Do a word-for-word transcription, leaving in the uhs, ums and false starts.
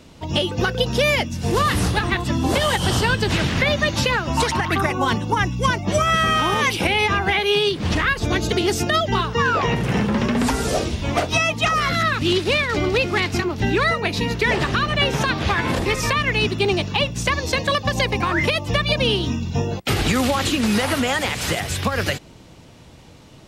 Eight lucky kids! Plus, we'll have some new episodes of your favorite shows! Just let me grant one! One! One! One! Okay, already! Josh wants to be a snowball! Yeah, Josh! Be here when we grant some of your wishes during the Holiday Sock Party this Saturday beginning at eight, seven Central and Pacific on Kids W B! You're watching Mega Man Access, part of the